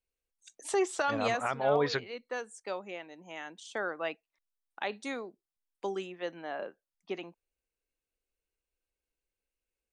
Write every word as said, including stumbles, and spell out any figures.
Say some, and yes, I'm, I'm no, always a... it does go hand in hand. Sure, like I do believe in the getting